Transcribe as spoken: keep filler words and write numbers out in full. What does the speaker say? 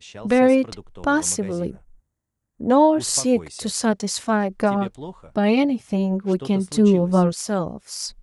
buried passively, nor seek to satisfy God by anything we can do of ourselves.